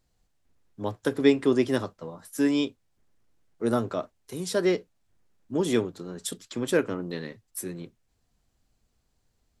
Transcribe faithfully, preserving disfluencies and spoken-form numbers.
全く勉強できなかったわ。普通に、俺なんか、電車で文字読むと、ね、ちょっと気持ち悪くなるんだよね、普通に。